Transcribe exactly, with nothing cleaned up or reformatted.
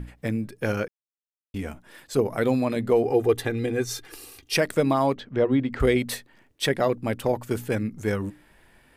and uh, here. So I don't want to go over ten minutes. Check them out. They're really great. Check out my talk with them. They're